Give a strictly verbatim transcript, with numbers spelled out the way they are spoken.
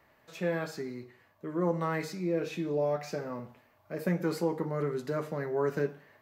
chassis, the real nice E S U lock sound. I think this locomotive is definitely worth it.